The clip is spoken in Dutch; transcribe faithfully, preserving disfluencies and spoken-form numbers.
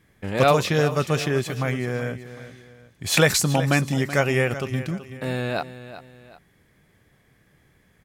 Real, wat was je, Real, wat was je, zeg maar, je, je slechtste moment in je carrière tot nu toe? Uh,